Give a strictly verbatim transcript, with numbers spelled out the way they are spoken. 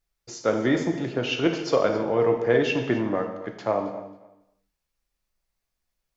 Es ist ein wesentlicher Schritt zu einem europäischen Binnenmarkt getan.